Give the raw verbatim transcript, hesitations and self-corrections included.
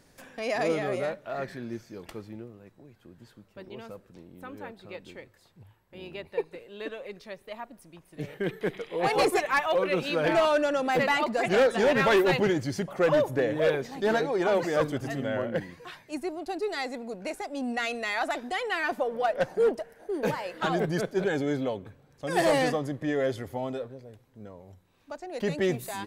yeah, no, yeah, no, yeah. That actually lifts you up because you know, like, wait, oh, this weekend, but, you what's know, happening? You sometimes know, you get tricked. When mm. you get the, the little interest, they happen to be today. oh, when they said, I opened an email. Like, no, no, no, my said, bank doesn't. You know, you know before you open like, it, you see credit oh, there. Yes. Like, You're like, oh, you know, we have twenty-two naira. It's even twenty-two naira is even good. They sent me nine naira. I was like, nine naira for what? Who? Who? Why? How? And this statement is always long. Something, something, something, P O S refund. I'm just like, no. But anyway, Keep thank it. you, Sha.